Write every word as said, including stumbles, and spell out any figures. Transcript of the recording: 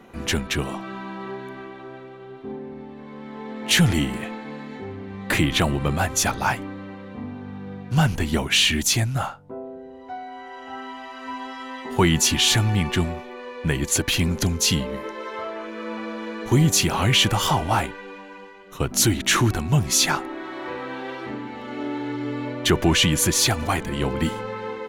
正这，这里可以让我们慢下来，慢得有时间呢、啊。回忆起生命中那一次屏东际遇，回忆起儿时的好爱和最初的梦想。这不是一次向外的游历，